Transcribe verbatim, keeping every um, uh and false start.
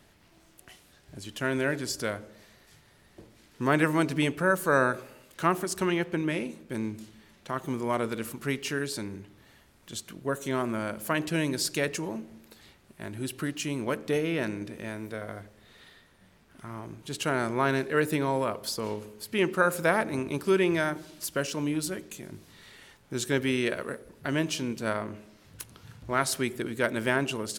As you turn there, just uh, remind everyone to be in prayer for our conference coming up in May. Been talking with a lot of the different preachers and just working on the fine-tuning the schedule and who's preaching, what day, and and uh, um, just trying to line it, everything all up. So just be in prayer for that, including uh, special music. And there's going to be, uh, I mentioned um, last week that we've got an evangelist